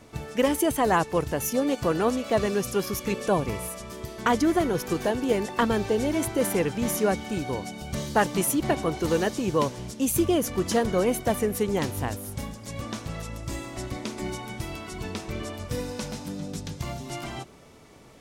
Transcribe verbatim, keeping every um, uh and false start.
gracias a la aportación económica de nuestros suscriptores. Ayúdanos tú también a mantener este servicio activo. Participa con tu donativo y sigue escuchando estas enseñanzas.